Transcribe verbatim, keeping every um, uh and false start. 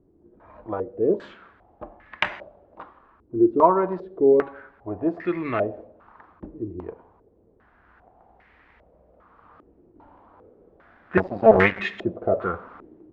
like this. And it's already scored with this little knife in here. This is a reach chip cutter.